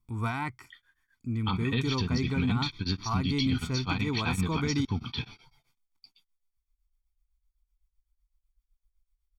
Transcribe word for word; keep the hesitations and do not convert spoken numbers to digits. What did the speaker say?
ವ್ಯಾಕ್. ನಿಮ್ ಬೆಳ್ತಿರೋ ಕೈಗಳನ್ನ ಹಾಗೆ ನಿಮ್ ಶರ್ಟ್ಗೆ ಒರೆಸ್ಕೋಬೇಡಿ.